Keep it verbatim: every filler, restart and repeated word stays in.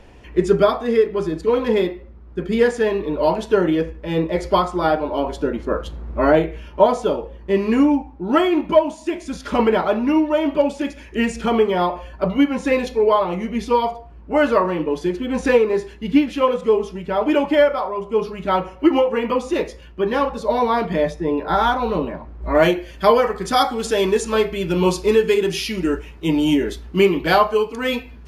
It's about to hit, was it? It's going to hit the P S N in August thirtieth and Xbox Live on August thirty-first. All right. Also, a new Rainbow Six is coming out. A new Rainbow Six is coming out. We've been saying this for a while on Ubisoft. Where's our Rainbow Six? We've been saying this. You keep showing us Ghost Recon. We don't care about Ghost Recon. We want Rainbow Six. But now with this online pass thing, I don't know now. All right. However, Kotaku was saying this might be the most innovative shooter in years. Meaning Battlefield three,